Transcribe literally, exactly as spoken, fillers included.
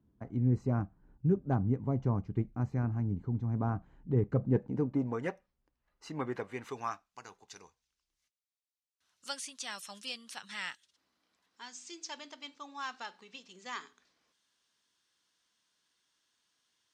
tại Indonesia, nước đảm nhiệm vai trò Chủ tịch a sê an hai nghìn không trăm hai mươi ba để cập nhật những thông tin mới nhất. Xin mời biên tập viên Phương Hoa bắt đầu cuộc trao đổi. Vâng, xin chào phóng viên Phạm Hà. À, xin chào biên tập viên Phương Hoa và quý vị thính giả.